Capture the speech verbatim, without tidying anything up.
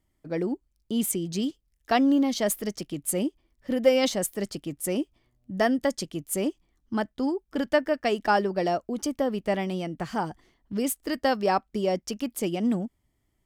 ಗಳು ಇಸಿಜಿ, ಕಣ್ಣಿನ ಶಸ್ತ್ರಚಿಕಿತ್ಸೆ, ಹೃದಯ ಶಸ್ತ್ರಚಿಕಿತ್ಸೆ, ದಂತ ಚಿಕಿತ್ಸೆ ಮತ್ತು ಕೃತಕ ಕೈಕಾಲುಗಳ ಉಚಿತ ವಿತರಣೆಯಂತಹ ವಿಸ್ತೃತ ವ್ಯಾಪ್ತಿಯ ಚಿಕಿತ್ಸೆಯನ್ನು